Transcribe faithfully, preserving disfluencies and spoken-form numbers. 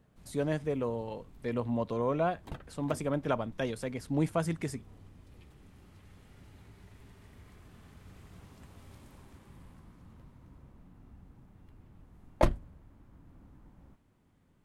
de, lo, de los Motorola son básicamente la pantalla, o sea que es muy fácil que se...